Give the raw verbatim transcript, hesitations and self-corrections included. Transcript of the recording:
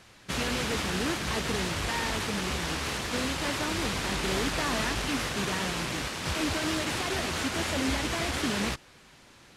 Acciones de salud acreditadas en el país. Clínicas Downey, acreditada, inspirada en ti. En tu aniversario de éxito celular Galaxy M